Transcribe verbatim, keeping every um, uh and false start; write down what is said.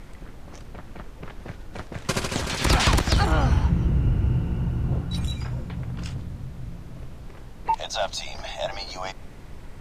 Heads up, team. Enemy U A V.